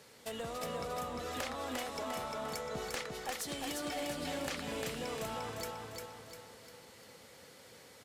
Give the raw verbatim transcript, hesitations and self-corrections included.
Hello, mutone kwa ati you you hello.